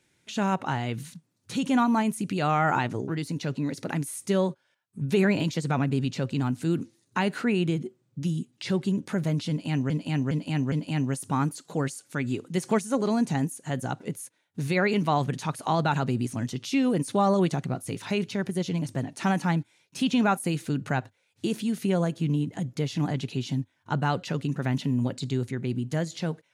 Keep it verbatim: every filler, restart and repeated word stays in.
shop. I've taken online C P R. I've reducing choking risk, but I'm still very anxious about my baby choking on food. I created the choking prevention and and and and and response course for you. This course is a little intense, heads up. It's very involved, but it talks all about how babies learn to chew and swallow. We talk about safe high chair positioning. I spend a ton of time teaching about safe food prep. If you feel like you need additional education about choking prevention and what to do if your baby does choke,